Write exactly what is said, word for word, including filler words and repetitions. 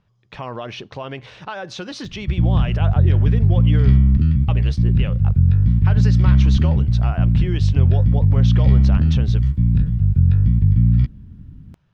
car ridership climbing. Uh, so this is G B wide. Uh, you know, within what you're, I mean, this, you know, uh, how does this match with Scotland? Uh, I'm curious to know what, what where Scotland's at in terms of